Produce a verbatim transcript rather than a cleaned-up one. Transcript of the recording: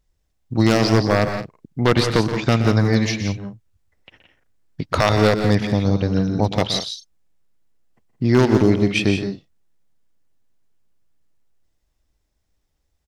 Bu yaz da bar, baristalık falan denemeyi düşünüyorum. Bir kahve yapmayı falan öğrenelim o tarz. İyi olur öyle bir şey.